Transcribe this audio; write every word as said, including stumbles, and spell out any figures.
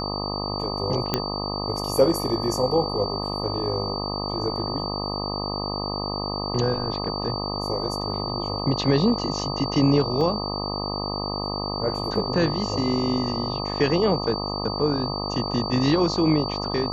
quatorze. Ok. Parce qu'ils savaient que c'était les descendants, quoi, donc il fallait... Euh... Je les appelais Louis. Ouais, j'ai capté. Ça reste le Louis, genre. Mais t'imagines, t- si t'étais né roi, ouais, tu toute ta vie, c'est... tu fais rien, en fait. T'as pas... T'es, t'es déjà au sommet, tu te ré...